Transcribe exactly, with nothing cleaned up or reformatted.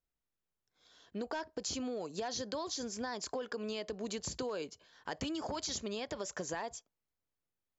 Ну как почему? Я же должен знать, сколько мне это будет стоить, а ты не хочешь мне этого сказать.